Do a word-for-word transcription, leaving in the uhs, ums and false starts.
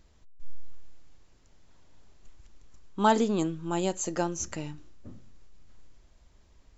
малинин моя цыганская